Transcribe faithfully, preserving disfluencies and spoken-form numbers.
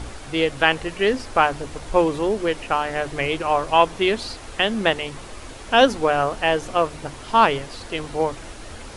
The advantages by the proposal which I have made are obvious and many, as well as of the highest importance.